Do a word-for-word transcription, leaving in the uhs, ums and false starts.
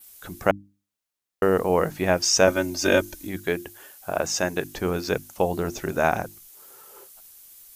compressor, or if you have seven zip, you could uh, send it to a zip folder through that.